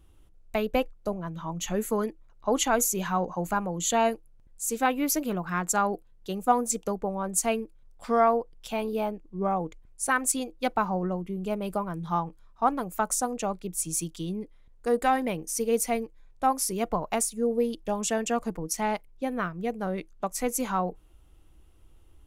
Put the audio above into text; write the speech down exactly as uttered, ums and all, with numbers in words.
被逼到銀行取款，好彩事後毫髮無傷。事發於星期六下晝，警方接到報案稱 Crow Canyon Road 三千一百號路段嘅美國銀行可能發生咗劫持事件。據該名司機稱，當時一部 S U V 撞上咗佢部車，一男一女落車之後